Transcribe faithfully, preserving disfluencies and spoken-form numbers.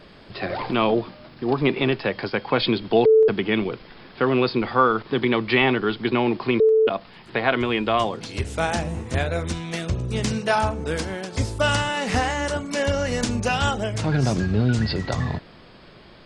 Tech. No, you're working at Initech because that question is bullshit to begin with. If everyone listened to her, there'd be no janitors because no one would clean up if they had a million dollars. If I had a million dollars, if I had a million dollars. Talking about millions of dollars.